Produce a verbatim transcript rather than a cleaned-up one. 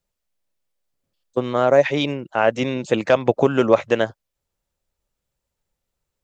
كنا رايحين قاعدين في الكامب كله لوحدنا.